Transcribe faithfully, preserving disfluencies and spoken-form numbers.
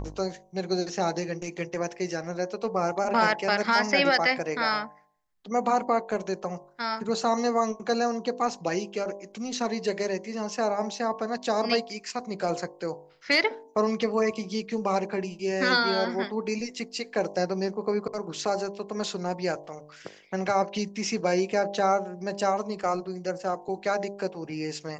तो मेरे को जैसे आधे घंटे एक घंटे बाद कहीं जाना रहता तो बार बार घर बार के बार, अंदर हाँ कौन सही गाड़ी बात है। पार्क करेगा। हाँ तो मैं बाहर पार्क कर देता हूँ। फिर हाँ वो सामने वो अंकल है, उनके पास बाइक है और इतनी सारी जगह रहती है जहां से आराम से आप है ना चार नि, बाइक एक साथ निकाल सकते हो। फिर पर उनके वो है कि ये क्यों बाहर खड़ी है, ये और हाँ वो, हाँ। तो वो डेली चिक चिक करता है। तो मेरे को कभी कभार गुस्सा आ जाता है तो मैं सुना भी आता हूँ। मैंने कहा आपकी इतनी सी बाइक है, आप चार मैं चार निकाल दूं इधर से, आपको क्या दिक्कत हो रही है इसमें।